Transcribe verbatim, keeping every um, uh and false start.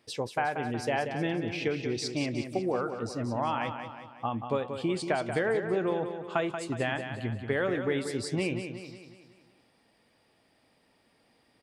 visceral fat in his abdomen. We showed you a scan before, his M R I, um, but he's got very little height to that. He can barely raise his knee.